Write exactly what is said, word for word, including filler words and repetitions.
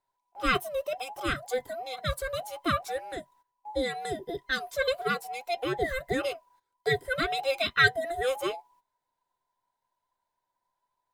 রাজনীতিবিদরা যখন নির্বাচনে জেতার জন্য নিয়মে ও আঞ্চলিক রাজনীতি ব্যবহার করেন, তখন আমি রেগে আগুন হয়ে যাই।